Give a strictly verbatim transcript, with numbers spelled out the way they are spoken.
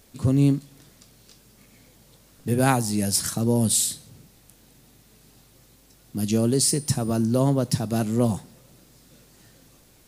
کنیم به بعضی از خواص مجالس تولا و تبرا